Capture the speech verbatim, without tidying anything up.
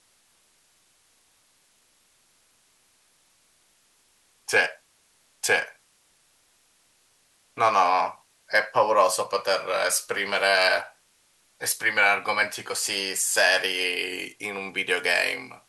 Sì, sì. No, no, è pauroso poter esprimere, esprimere argomenti così seri in un videogame.